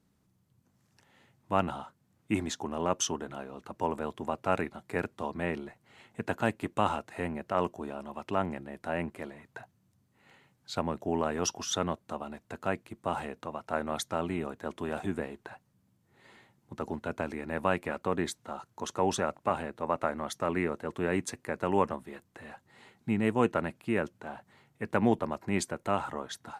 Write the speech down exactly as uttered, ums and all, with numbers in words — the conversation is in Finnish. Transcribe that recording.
Vanha, ihmiskunnan lapsuuden ajoilta polveutuva tarina kertoo meille, että kaikki pahat henget alkujaan ovat langenneita enkeleitä. Samoin kuullaan joskus sanottavan, että kaikki paheet ovat ainoastaan liioiteltuja hyveitä. Mutta kun tätä lienee vaikea todistaa, koska useat paheet ovat ainoastaan liioiteltuja itsekkäitä luonnonviettejä, niin ei voitane kieltää, että muutamat niistä tahroista,